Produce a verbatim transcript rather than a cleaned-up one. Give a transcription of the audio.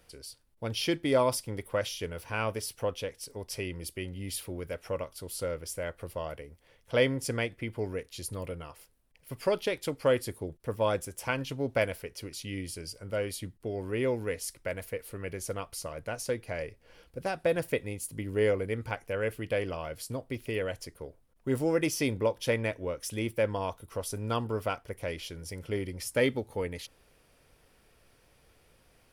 One should be asking the question of how this project or team is being useful with their product or service they are providing. Claiming to make people rich is not enough. If a project or protocol provides a tangible benefit to its users and those who bore real risk benefit from it as an upside, that's okay. But that benefit needs to be real and impact their everyday lives, not be theoretical. We've already seen blockchain networks leave their mark across a number of applications, including stablecoin issues.